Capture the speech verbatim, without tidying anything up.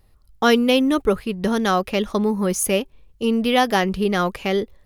অন্যান্য প্ৰসিদ্ধ নাও খেলসমূহ হৈছে ইন্দিৰা গান্ধী নাও খেল